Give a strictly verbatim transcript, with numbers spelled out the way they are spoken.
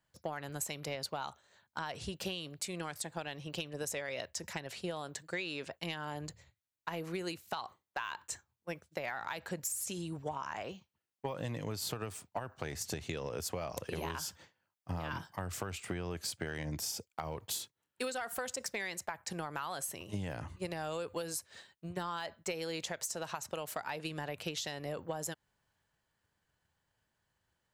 born in the same day as well. Uh, he came to North Dakota and he came to this area to kind of heal and to grieve. And I really felt that like there, I could see why. Well, and it was sort of our place to heal as well. It yeah. was um, yeah. our first real experience out. It was our first experience back to normalcy. Yeah. You know, it was not daily trips to the hospital for I V medication. It wasn't